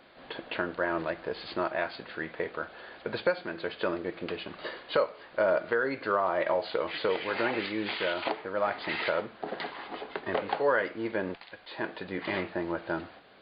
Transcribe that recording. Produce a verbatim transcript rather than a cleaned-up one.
t turn brown like this. It's not acid-free paper. But the specimens are still in good condition. So, uh, very dry also. So we're going to use uh, the relaxing tub. And before I even attempt to do anything with them,